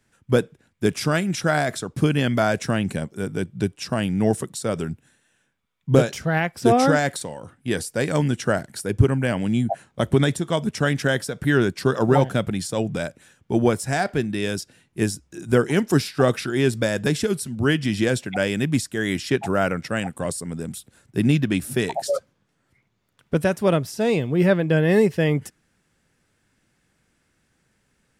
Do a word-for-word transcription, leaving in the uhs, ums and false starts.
But the train tracks are put in by a train company, the, the, the train, Norfolk Southern. But the tracks the are? The tracks are. Yes, they own the tracks. They put them down. When you like when they took all the train tracks up here, the tra- a rail right. company sold that. But what's happened is is their infrastructure is bad. They showed some bridges yesterday, and it'd be scary as shit to ride on a train across some of them. They need to be fixed. But that's what I'm saying. We haven't done anything. T-